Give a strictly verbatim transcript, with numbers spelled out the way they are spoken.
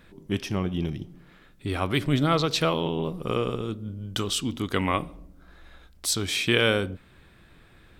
většina lidí neví. Já bych možná začal uh, DOS útokama, což je